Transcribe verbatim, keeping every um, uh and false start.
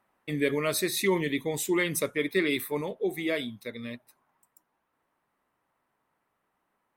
Prendere una sessione di consulenza per telefono o via internet.